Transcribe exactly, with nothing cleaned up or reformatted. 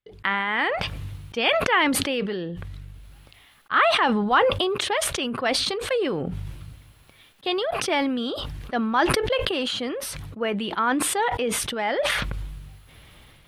and ten times table. I have one interesting question for you. Can you tell me the multiplications where the answer is twelve?